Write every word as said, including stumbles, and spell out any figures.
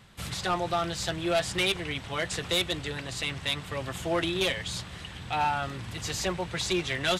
We stumbled onto some U S Navy reports that they've been doing the same thing for over forty years. Um, it's a simple procedure. No